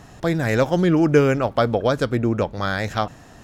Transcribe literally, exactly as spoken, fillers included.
ไปไหนเราก็ไม่รู้เดินออกไปบอกว่าจะไปดูดอกไม้ครับ